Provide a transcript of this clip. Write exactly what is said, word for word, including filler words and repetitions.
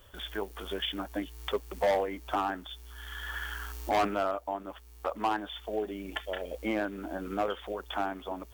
his field position. I think took the ball eight times on the on the minus forty uh, in, and another four times on the